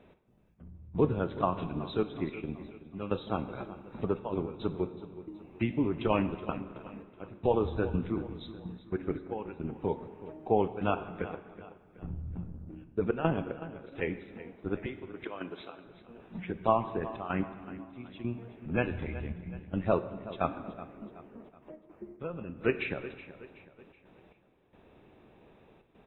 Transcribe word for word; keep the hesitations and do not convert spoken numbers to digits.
Buddha has started an association known as Sangha for the followers of Buddha. People who joined the Sangha are to follow certain rules, which were recorded in a book called Vinayaka. The Vinayaka states that the people who join the Sangha should pass their time teaching, meditating, and helping each other. Permanent Vriksha